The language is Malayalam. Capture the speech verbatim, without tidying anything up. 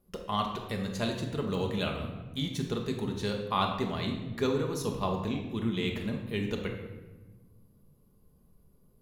ആർട്ട് എന്ന ചലച്ചിത്ര ബ്ലോഗിലാണ് ഈ ചിത്രത്തെക്കുറിച്ച് ആദ്യമായി ഗൗരവ സ്വഭാവത്തിൽ ഒരു ലേഖനം എഴുതപ്പെട്ടത്.